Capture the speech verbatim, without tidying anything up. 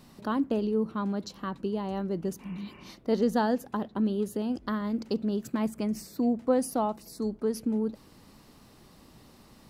Can't tell you how much happy I am with this product. The results are amazing and it makes my skin super soft, super smooth.